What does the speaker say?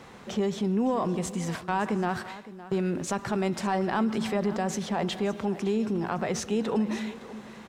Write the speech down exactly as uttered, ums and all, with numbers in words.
Kirche nur, um jetzt diese Frage nach dem sakramentalen Amt, ich werde da sicher einen Schwerpunkt legen, aber es geht um